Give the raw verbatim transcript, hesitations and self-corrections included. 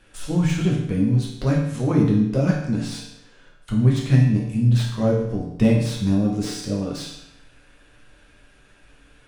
Floor should have been was black void and darkness, from which came the indescribable dense smell of the cellars.